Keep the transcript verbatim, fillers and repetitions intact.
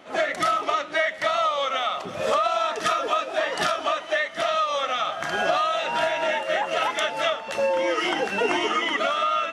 Manteca, manteca ora! Manteca, manteca, manteca ora!